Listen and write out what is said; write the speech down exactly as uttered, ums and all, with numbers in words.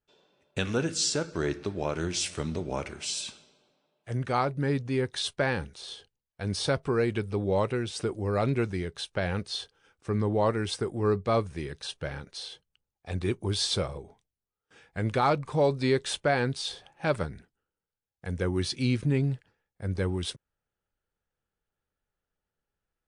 and let it separate the waters from the waters. And God made the expanse, and separated the waters that were under the expanse from the waters that were above the expanse. And it was so. And God called the expanse heaven. And there was evening, and there was